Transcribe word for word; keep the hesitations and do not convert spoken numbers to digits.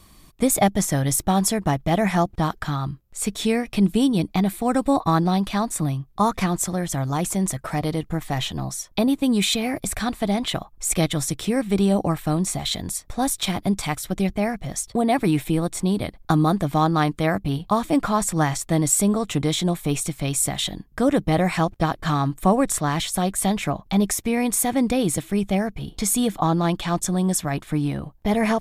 This episode is sponsored by BetterHelp dot com. Secure, convenient, and affordable online counseling. All counselors are licensed, accredited professionals. Anything you share is confidential. Schedule secure video or phone sessions, plus chat and text with your therapist whenever you feel it's needed. A month of online therapy often costs less than a single traditional face-to-face session. Go to BetterHelp.com forward slash Psych Central and experience seven days of free therapy to see if online counseling is right for you. BetterHelp